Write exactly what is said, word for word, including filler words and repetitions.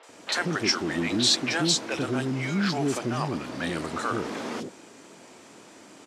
Temperature readings suggest that an unusual phenomenon may have occurred.